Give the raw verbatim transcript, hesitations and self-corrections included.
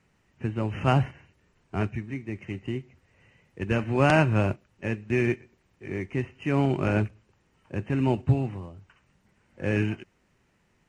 faisant face à un public de critiques, et d'avoir euh, des euh, questions euh, tellement pauvres, euh,